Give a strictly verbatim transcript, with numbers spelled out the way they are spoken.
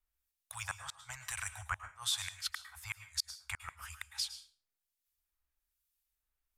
cuidadosamente recuperados en excavaciones arqueológicas.